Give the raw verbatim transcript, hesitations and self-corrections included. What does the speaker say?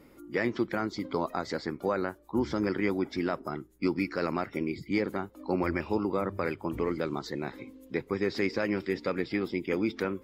Ya en su tránsito hacia Zempoala, cruzan el río Huitzilapan y ubica la margen izquierda como el mejor lugar para el control de almacenaje. Después de seis años de establecidos en Quiahuistlan,